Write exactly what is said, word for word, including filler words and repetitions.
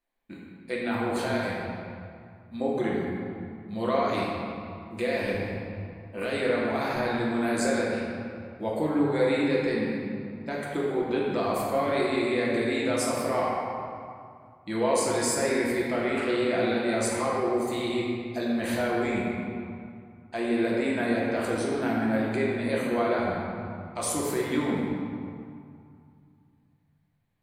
إنه خائن، مجرم، مرائي، جاهل، غير مؤهل لمنازلتي، وكل جريدة تكتب ضد أفكاره هي جريدة صفراء. يواصل السير في طريقه الذي يصحبه فيه المخاوين، أي الذين يتخذون من الجن إخوة لهم، الصوفيون.